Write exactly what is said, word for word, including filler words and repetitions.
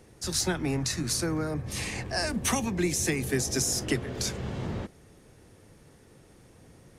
It'll snap me in two, so uh, uh, probably safest to skip it.